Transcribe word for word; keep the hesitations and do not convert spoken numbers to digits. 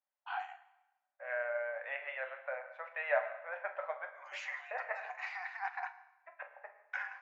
آه، ايه هي اللي انت شفت ايه يا عم؟ انت خضتني.